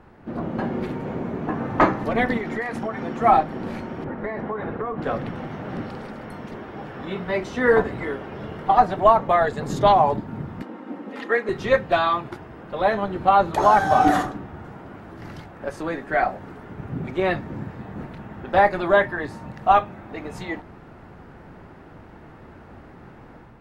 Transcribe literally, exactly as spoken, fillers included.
Whenever you're transporting the truck, or transporting the probe dump, you need to make sure that your positive lock bar is installed. And you bring the jib down to land on your positive lock bar. That's the way to travel. Again, the back of the wrecker is up. They can see your